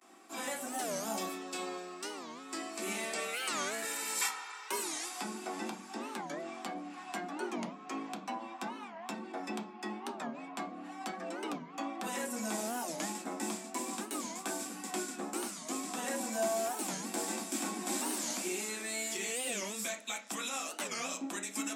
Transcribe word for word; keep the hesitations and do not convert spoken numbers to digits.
Like Thriller, ready for the